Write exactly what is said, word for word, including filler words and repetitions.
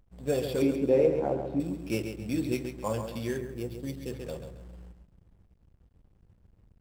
I'm going to show you today how to get music onto your P S three system.